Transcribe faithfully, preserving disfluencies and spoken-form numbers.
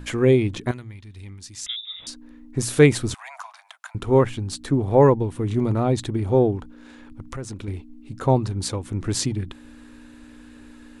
Rage animated him as he sat. His face was wrinkled into contortions too horrible for human eyes to behold, but presently he calmed himself and proceeded.